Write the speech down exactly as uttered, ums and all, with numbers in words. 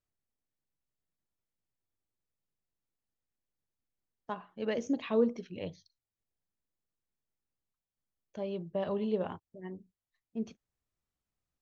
صح، يبقى اسمك حاولت في الاخر. طيب قولي لي بقى يعني، انت